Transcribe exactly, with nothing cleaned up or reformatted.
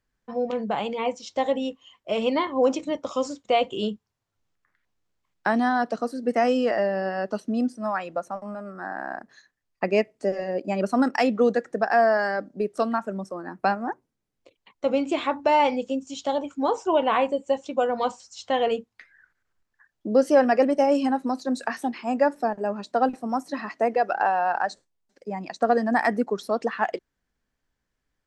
عمومًا بقى يعني عايزة تشتغلي آآ هنا، هو أنتِ كان التخصُّص بتاعِك إيه؟ أنا التخصُّص بتاعي آآ تصميم صناعي، باصمِّم حاجات يعني باصمِّم أي product بقى بيتصنّع في المصانع، فاهمة؟ طَب أنتِ حابة إنِّك أنتِ تشتغلي في مصر والّا عايزة تسافري برّه مصر تشتغلي؟ بُصّي، هو المجال بتاعي هنا في مصر مش أحسن حاجة، فلو هاشتغل في مصر هاحتاج أبقى أش يعني أشتغل إن أنا أدّي كورسات لح